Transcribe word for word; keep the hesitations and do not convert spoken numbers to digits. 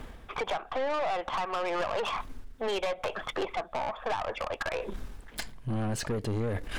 to jump through at a time where we really needed things to be simple. So that was really great. Well, that's great to hear.